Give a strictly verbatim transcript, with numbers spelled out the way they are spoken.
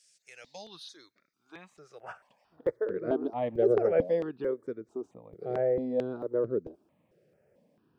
in a bowl of soup. This is a lot. I've, I've never heard that. It's one of my favorite jokes, and it's so silly. I, uh, I've never heard that.